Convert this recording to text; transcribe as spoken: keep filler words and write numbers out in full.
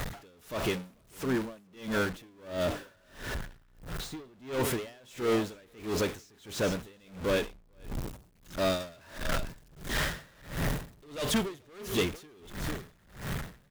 a fucking three-run dinger to uh, seal the deal for the Astros, and I think it was like the sixth or seventh inning, but uh, uh, it was Altuve's birthday, too.